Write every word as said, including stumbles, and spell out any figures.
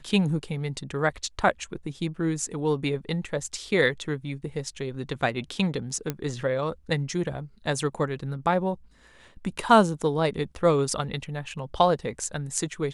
king who came into direct touch with the Hebrews, it will be of interest here to review the history of the divided kingdoms of Israel and Judah as recorded in the Bible, because of the light it throws on international politics and the situation